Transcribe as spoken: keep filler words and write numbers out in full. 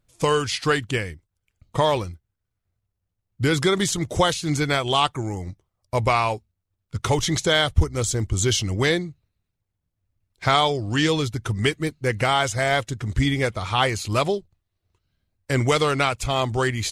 third straight game. Carlin, there's going to be some questions in that locker room about the coaching staff putting us in position to win. How real is the commitment that guys have to competing at the highest level? And whether or not Tom Brady